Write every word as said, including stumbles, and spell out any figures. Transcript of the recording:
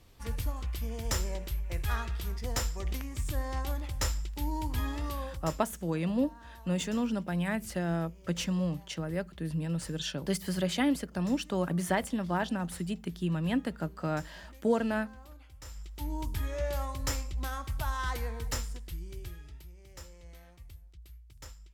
По-своему, но еще нужно понять, почему человек эту измену совершил. То есть возвращаемся к тому, что обязательно важно обсудить такие моменты, как порно.